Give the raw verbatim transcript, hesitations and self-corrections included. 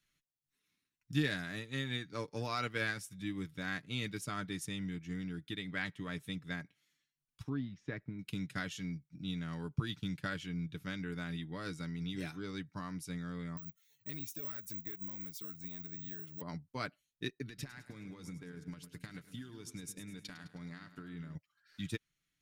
Yeah, and, and it, a, a lot of it has to do with that, and Asante Samuel Junior getting back to, I think, that pre-second concussion, you know, or pre-concussion defender that he was. I mean, he was yeah. really promising early on, and he still had some good moments towards the end of the year as well. But it, the tackling wasn't there as much. The kind of fearlessness in the tackling after, you know, you take